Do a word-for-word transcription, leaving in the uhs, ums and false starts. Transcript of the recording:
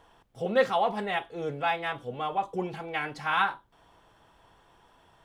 ผมได้ข่าวว่าแผนกอื่นรายงานผมมาว่าคุณทำงานช้า